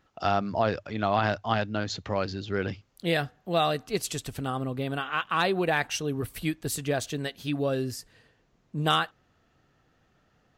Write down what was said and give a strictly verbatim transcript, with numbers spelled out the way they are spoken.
um, I you know I I had no surprises really. Yeah, well, it, it's just a phenomenal game, and I, I would actually refute the suggestion that he was not